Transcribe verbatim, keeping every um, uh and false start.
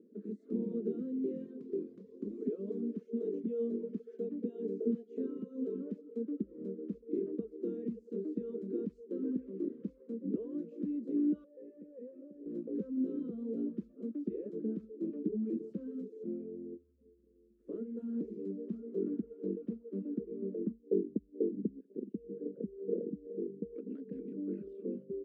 исхода нет. Умрем, начнем опять сначала, и повторится все как старый. Ночь ледяная канала, аптека, улица, фонарь. Под ногами в грозу.